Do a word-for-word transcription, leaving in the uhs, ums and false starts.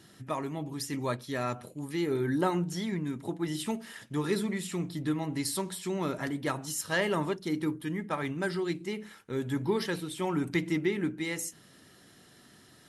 du Parlement bruxellois qui a approuvé euh, lundi une proposition de résolution qui demande des sanctions euh, à l'égard d'Israël, un vote qui a été obtenu par une majorité euh, de gauche associant le P T B, le P S